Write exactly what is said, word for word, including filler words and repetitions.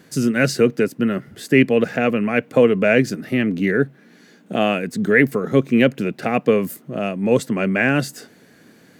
This is an S-hook that's been a staple to have in my Powder bags and ham gear. Uh, it's great for hooking up to the top of uh, most of my mast.